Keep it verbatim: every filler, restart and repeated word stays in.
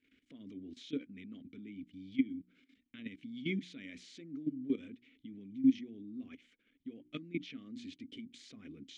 Father will certainly not believe you. And if you say a single word, you will lose your life. Your only chance is to keep silent.